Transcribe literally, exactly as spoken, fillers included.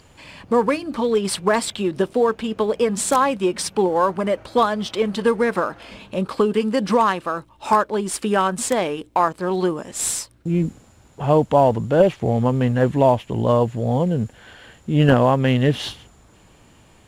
Marine police rescued the four people inside the Explorer when it plunged into the river, including the driver, Hartley's fiancé, Arthur Lewis. You hope all the best for them. I mean, they've lost a loved one, and, you know, I mean, it's,